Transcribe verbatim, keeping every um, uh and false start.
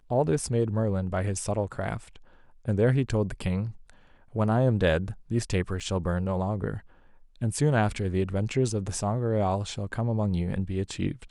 All this made Merlin by his subtle craft, and there he told the king, "When I am dead, these tapers shall burn no longer, and soon after the adventures of the Sangreal shall come among you and be achieved."